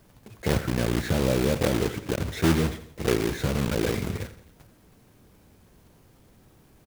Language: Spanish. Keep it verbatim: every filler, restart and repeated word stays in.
Tras finalizar la guerra, los lanceros regresaron a la India.